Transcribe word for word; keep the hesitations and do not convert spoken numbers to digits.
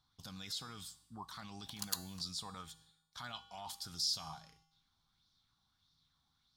them. They sort of were kind of licking their wounds and sort of kind of off to the side.